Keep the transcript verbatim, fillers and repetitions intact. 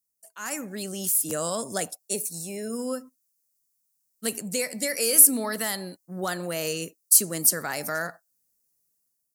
I really feel like if you, like there, there is more than one way to win Survivor.